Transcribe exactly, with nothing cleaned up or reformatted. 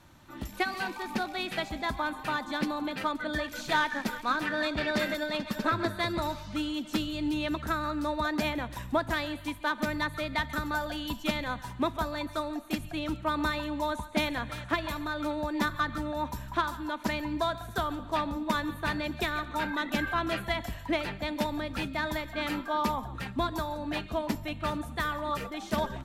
Tell them Sister Bass that she up on spot. You know me come to lick shot. Mandling, diddling, diddling. Come and send off B G. Name call no one then. My time sister Verna said that I'm a legion. My following sound system from I was ten. I am alone, I don't have no friend. But some come once and them can't come again. For me say, let them go, me did I let them go. But now me come fi come star up the show.